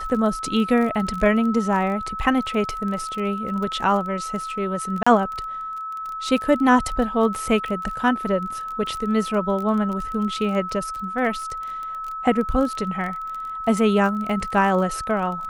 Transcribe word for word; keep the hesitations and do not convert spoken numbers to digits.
the most eager and burning desire to penetrate the mystery in which Oliver's history was enveloped, she could not but hold sacred the confidence which the miserable woman with whom she had just conversed had reposed in her, as a young and guileless girl.